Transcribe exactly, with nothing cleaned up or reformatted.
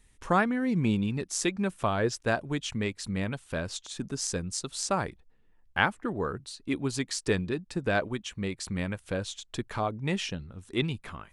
Primary meaning, it signifies that which makes manifest to the sense of sight. Afterwards, it was extended to that which makes manifest to cognition of any kind.